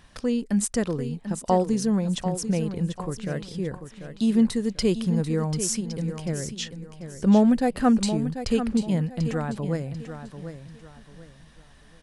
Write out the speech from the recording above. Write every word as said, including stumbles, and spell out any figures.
and steadily have all these arrangements made in the courtyard here, even to the taking of your own seat in the carriage. The moment I come to you, take me in and drive away.